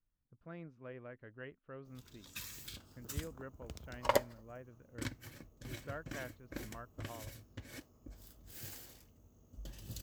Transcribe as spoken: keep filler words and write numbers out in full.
The plains lay like a great frozen sea, congealed ripples shining in the light of the earth, whose dark patches marked the hollows.